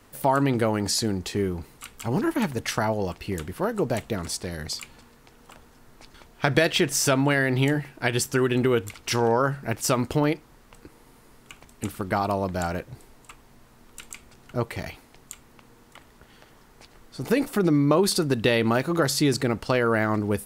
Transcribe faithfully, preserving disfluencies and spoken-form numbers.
farming going soon, too. I wonder if I have the trowel up here before I go back downstairs. I bet you it's somewhere in here. I just threw it into a drawer at some point and forgot all about it. Okay. So I think for the most of the day, Michael Garcia is going to play around with